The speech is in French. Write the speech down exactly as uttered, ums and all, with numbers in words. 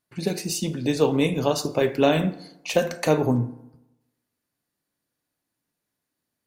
Plus accessible désormais grâce au pipeline Tchad-Cameroun.